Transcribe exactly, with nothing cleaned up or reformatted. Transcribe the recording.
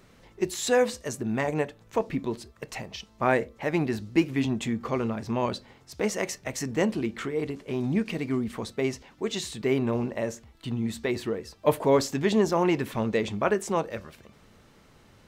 It serves as the magnet for people's attention. By having this big vision to colonize Mars, SpaceX accidentally created a new category for space, which is today known as the new space race. Of course, the vision is only the foundation, but it's not everything.